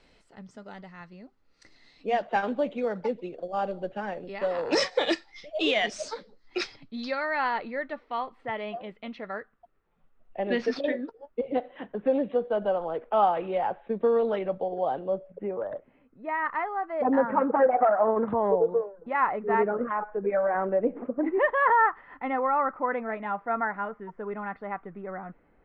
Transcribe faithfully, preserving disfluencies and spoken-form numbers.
I'm so glad to have you. Yeah, it sounds like you are busy a lot of the time. Yeah. So. Yes. Your uh, your default setting is introvert. And this is true. As soon as you said that, I'm like, oh yeah, super relatable one. Let's do it. Yeah, I love it. And the um, comfort of our own home. Yeah, exactly. So we don't have to be around anybody. I know, we're all recording right now from our houses, so we don't actually have to be around